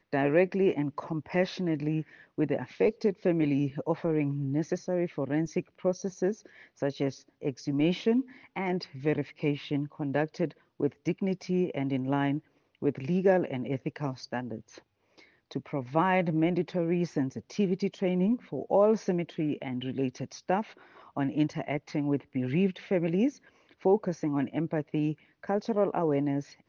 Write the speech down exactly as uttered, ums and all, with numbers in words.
directly and compassionately with the affected family, offering necessary forensic processes such as exhumation and verification conducted with dignity and in line with legal and ethical standards. To provide mandatory sensitivity training for all cemetery and related staff on interacting with bereaved families, focusing on empathy, cultural awareness,